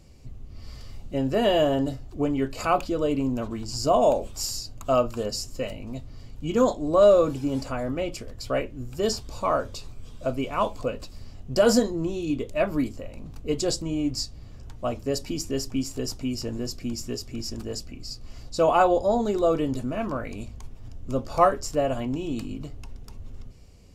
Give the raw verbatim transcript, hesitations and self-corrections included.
And then when you're calculating the results of this thing, you don't load the entire matrix, right? This part of the output doesn't need everything. It just needs like this piece, this piece, this piece, and this piece, this piece, and this piece. So I will only load into memory the parts that I need